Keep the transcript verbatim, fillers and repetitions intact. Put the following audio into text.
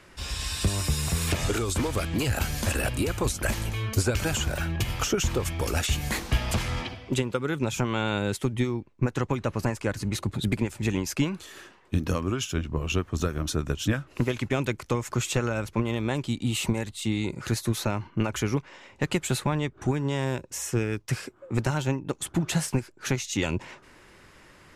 Rozmowa dnia Radia Poznań. Zaprasza Krzysztof Polasik. Dzień dobry, w naszym studiu metropolita poznański arcybiskup Zbigniew Zieliński. Dzień dobry, szczęść Boże, pozdrawiam serdecznie. Wielki Piątek to w Kościele wspomnienie męki i śmierci Chrystusa na krzyżu. Jakie przesłanie płynie z tych wydarzeń do współczesnych chrześcijan?